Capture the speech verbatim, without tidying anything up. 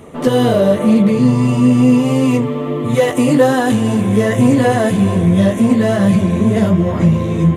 تائبين يا إلهي يا إلهي يا إلهي يا معين.